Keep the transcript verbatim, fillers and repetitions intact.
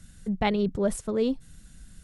said Benny blissfully.